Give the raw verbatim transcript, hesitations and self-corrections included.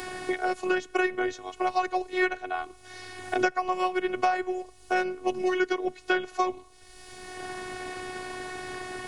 uh, van deze preek bezig was, maar dat had ik al eerder gedaan. En dat kan dan wel weer in de Bijbel en wat moeilijker op je telefoon.